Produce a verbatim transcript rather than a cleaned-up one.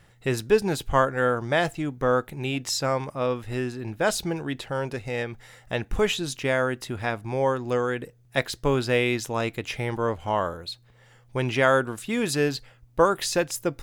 His business partner, Matthew Burke, needs some of his investment returned to him and pushes Jared to have more lurid exposés like A Chamber of Horrors. When Jared refuses, Burke sets the